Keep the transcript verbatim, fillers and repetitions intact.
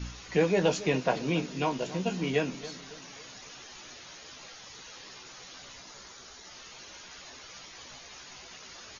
Creo que doscientos mil, no, doscientos millones.